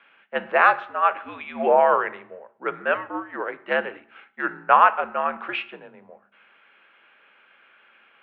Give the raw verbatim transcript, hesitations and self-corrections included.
And that's not who you are anymore. Remember your identity. You're not a non-Christian anymore.